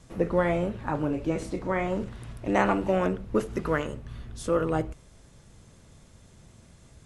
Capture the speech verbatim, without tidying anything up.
the grain. I went against the grain, and now I'm going with the grain, sort of like